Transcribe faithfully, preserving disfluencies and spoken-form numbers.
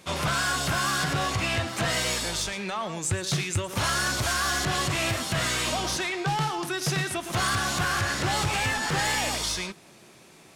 A fine, fine looking thing. And she knows that she's a fine, fine looking thing. Oh, she knows that she's a fine, fine looking thing. She